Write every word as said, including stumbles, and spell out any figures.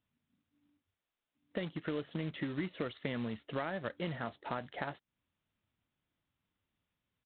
Thank you for listening to Resource Families Thrive, our in-house podcast.